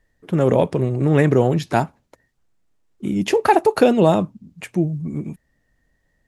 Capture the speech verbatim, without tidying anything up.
na Europa, não, não lembro onde, tá? E tinha um cara tocando lá, tipo,